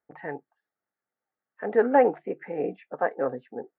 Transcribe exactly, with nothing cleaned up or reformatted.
content and a lengthy page of acknowledgement.